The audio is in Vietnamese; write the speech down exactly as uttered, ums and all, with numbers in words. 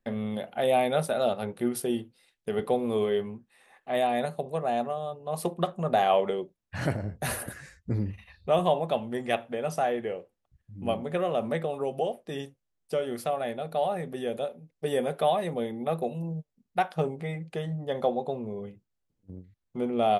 thằng a i nó sẽ là thằng quy xê. Thì vì con người, a i nó không có ra nó nó xúc đất nó đào được, Ừ. nó không có cầm viên gạch để nó xây được. Mà Ừ. mấy cái đó là mấy con robot thì cho dù sau này nó có thì bây giờ nó bây giờ nó có nhưng mà nó cũng đắt hơn cái cái nhân công của con người. Ừ. Nên là